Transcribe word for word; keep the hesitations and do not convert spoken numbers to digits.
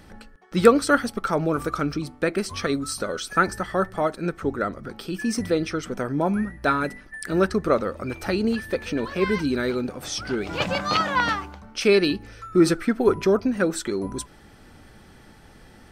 The youngster has become one of the country's biggest child stars thanks to her part in the programme about Katie's adventures with her mum, dad and little brother on the tiny, fictional Hebridean island of Struan. Cherry, who is a pupil at Jordan Hill School, was